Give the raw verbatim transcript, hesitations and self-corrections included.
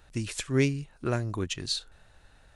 The three languages.